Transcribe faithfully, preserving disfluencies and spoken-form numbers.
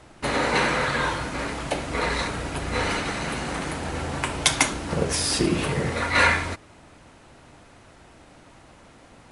Let's see here.